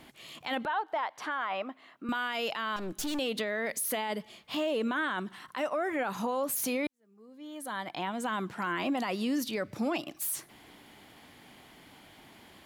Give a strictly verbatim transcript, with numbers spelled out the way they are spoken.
And about that time, my um, teenager said, hey, Mom, I ordered a whole series of movies on Amazon Prime, and I used your points.